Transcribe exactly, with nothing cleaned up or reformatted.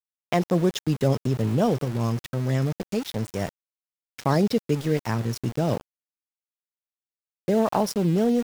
and for which we don't even know the long-term ramifications yet, trying to figure it out as we go. There are also millions